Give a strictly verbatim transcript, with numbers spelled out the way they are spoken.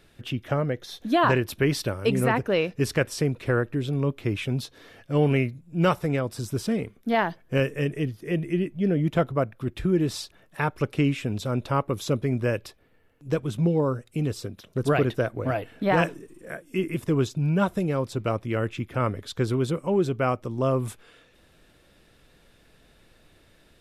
comics yeah, that it's based on. Exactly. You know, it's got the same characters and locations, only nothing else is the same. Yeah. Uh, and it, and it, you know, you talk about gratuitous applications on top of something that that was more innocent. Let's right. put it that way. Right. Yeah. That, uh, if there was nothing else about the Archie comics, because it was always about the love